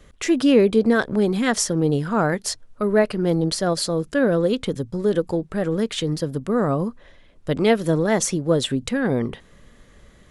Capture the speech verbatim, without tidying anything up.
Tregear did not win half so many hearts, or recommend himself so thoroughly to the political predilections of the borough, but nevertheless he was returned.